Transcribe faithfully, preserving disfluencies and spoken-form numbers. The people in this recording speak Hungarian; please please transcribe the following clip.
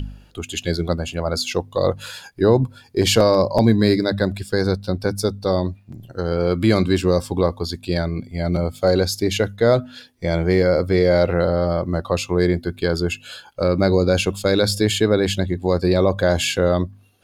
is nézünk, annál is nyilván ez sokkal jobb. És a, ami még nekem kifejezetten tetszett, a Beyond Visual foglalkozik ilyen, ilyen fejlesztésekkel, ilyen vé er, meg hasonló érintőkijelzős megoldások fejlesztésével, és nekik volt egy ilyen lakás